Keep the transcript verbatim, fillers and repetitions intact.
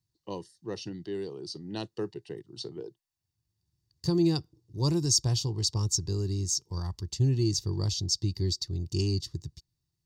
of Russian imperialism, not perpetrators of it. Coming up, what are the special responsibilities or opportunities for Russian speakers to engage with the